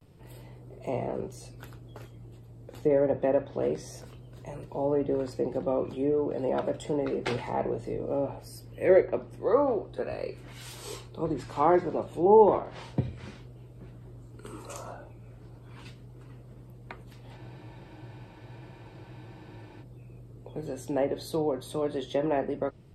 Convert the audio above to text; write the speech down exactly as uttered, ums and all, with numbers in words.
and they're in a better place, and all they do is think about you and the opportunity they had with you. Oh, Spirit, come through today. All these cards on the floor. What is this? Knight of Swords. Swords is Gemini, Libra.